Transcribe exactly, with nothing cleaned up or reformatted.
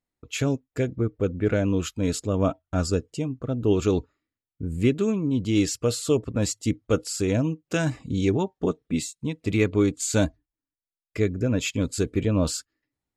Молчал, как бы подбирая нужные слова, а затем продолжил. Ввиду недееспособности пациента его подпись не требуется. Когда начнется перенос?